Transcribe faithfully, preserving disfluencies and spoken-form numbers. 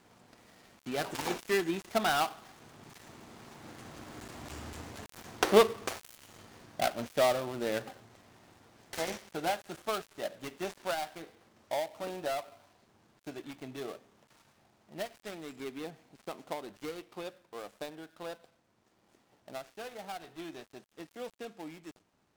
So you have to make sure these come out. Whoop. That one shot over there. Okay, so that's the first step. Get this bracket all cleaned up so that you can do it. The next thing they give you is something called a J-clip or a fender clip. And I'll show you how to do this. It's, it's real simple. You just